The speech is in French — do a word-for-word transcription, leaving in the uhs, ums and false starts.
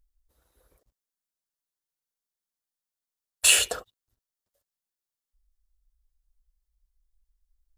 Putain.